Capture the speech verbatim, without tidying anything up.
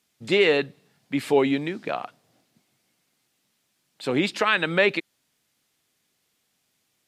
did before you knew God. So he's trying to make it